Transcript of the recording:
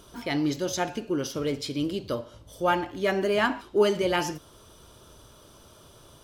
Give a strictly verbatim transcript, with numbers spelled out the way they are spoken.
Mis dos artículos sobre el chiringuito Juan y Andrea o el de las